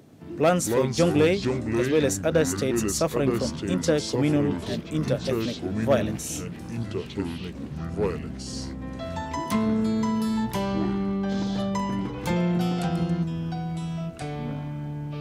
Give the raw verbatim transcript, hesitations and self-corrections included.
Plans for Jonglei, as well as other states suffering from inter-communal and inter-ethnic violence.